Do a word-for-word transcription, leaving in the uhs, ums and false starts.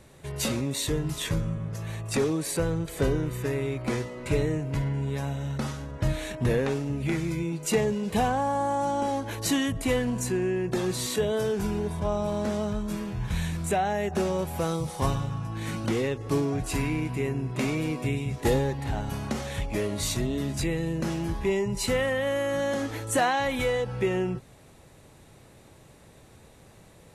情深处就算纷飞个天涯，能遇见他是天赐的神话，再多繁华也不及点滴滴的他。愿时间变迁，再也变